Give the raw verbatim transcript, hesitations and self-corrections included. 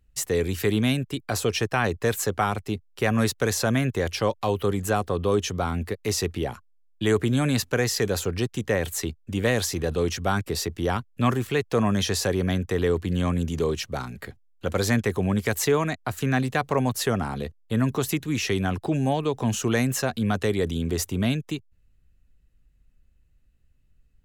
e riferimenti a società e terze parti che hanno espressamente a ciò autorizzato Deutsche Bank S P A. Le opinioni espresse da soggetti terzi, diversi da Deutsche Bank S P A, non riflettono necessariamente le opinioni di Deutsche Bank. La presente comunicazione ha finalità promozionale e non costituisce in alcun modo consulenza in materia di investimenti